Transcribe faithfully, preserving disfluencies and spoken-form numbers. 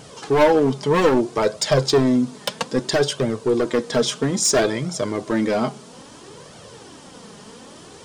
scroll through by touching the touchscreen. If we look at touchscreen settings, I'm going to bring up